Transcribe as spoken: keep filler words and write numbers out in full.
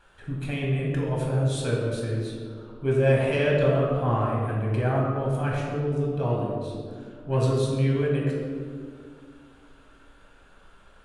who came in to offer her services, with their hair done up high and a gown more fashionable than Dolly's, was as new and